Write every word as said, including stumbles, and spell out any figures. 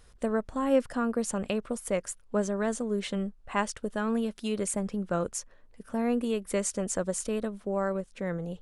The reply of Congress on April sixth was a resolution passed with only a few dissenting votes, declaring the existence of a state of war with Germany.